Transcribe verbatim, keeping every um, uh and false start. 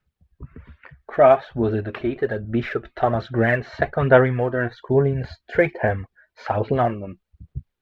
Crofts was educated at Bishop Thomas Grant's Secondary Modern School in Streatham, south London.